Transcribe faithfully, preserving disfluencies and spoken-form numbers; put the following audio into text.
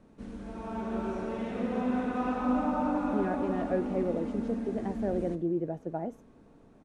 you know, in an okay relationship isn't necessarily going to give you the best advice.